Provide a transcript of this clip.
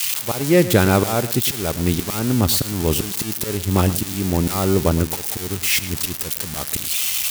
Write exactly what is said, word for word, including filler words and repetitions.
واریاہ جاناوار تہِ چھِ لبنہٕ یِوان مثلاً وۄزُل تیٖتر، ہمالیایی مونال، ونہٕ کۄکُر، شیٖنہٕ تیٖتر تہٕ باقٕے۔